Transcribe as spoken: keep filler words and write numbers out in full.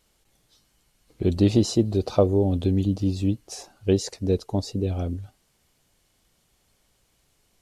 Le déficit de travaux en deux mille dix-huit risque d'être considérable.